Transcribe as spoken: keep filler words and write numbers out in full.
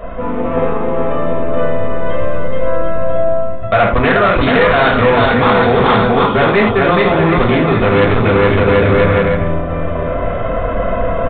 Para ponerlo a tierra, los magos realmente no son unos sonidos de ver, de ver, de ver, de ver.